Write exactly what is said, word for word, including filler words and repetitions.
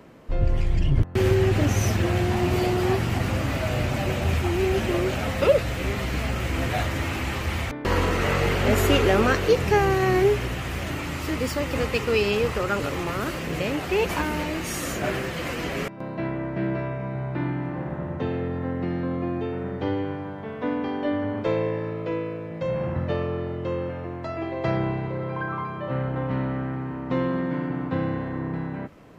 Nasi lemak ikan. So this one kita take away untuk orang kat rumah. Then teh ais.